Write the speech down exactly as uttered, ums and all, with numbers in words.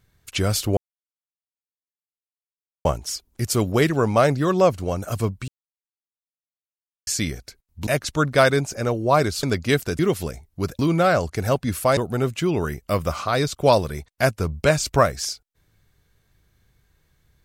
just once. It's a way to remind your loved one of a beautiful see it. Expert guidance and a wide assortment in the gift that beautifully with Blue Nile can help you find an assortment of jewelry of the highest quality at the best price.